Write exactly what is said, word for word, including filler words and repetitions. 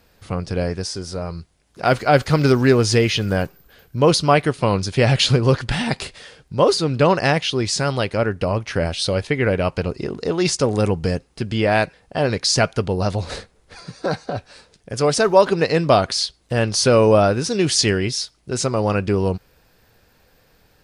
Phone today. This is um, I've I've come to the realization that most microphones, if you actually look back, most of them don't actually sound like utter dog trash. So I figured I'd up it at least a little bit to be at at an acceptable level. And so I said, welcome to Inbox. And so uh, this is a new series. This is something I want to do a little